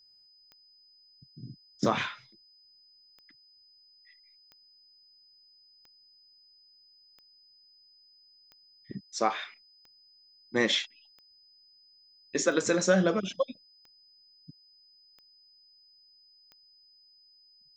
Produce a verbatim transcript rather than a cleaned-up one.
صح. صح. ماشي. اسأل أسئلة سهلة بقى شوية.